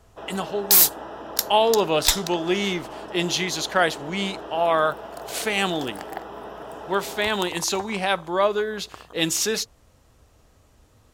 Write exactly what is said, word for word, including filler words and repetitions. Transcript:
in the whole world. All of us who believe in Jesus Christ, we are family. We're family. And so we have brothers and sisters